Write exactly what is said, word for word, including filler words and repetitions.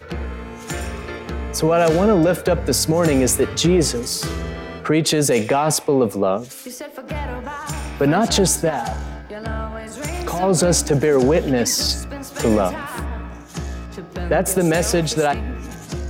So what I want to lift up this morning is that Jesus preaches a gospel of love, but not just that, calls us to bear witness to love. That's the message that I